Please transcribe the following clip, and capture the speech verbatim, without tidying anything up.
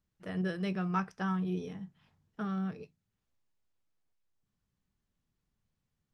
等的那个 Markdown 语言。嗯，